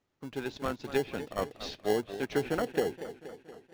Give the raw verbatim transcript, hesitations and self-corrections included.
Welcome to this month's edition of Sports Nutrition Update.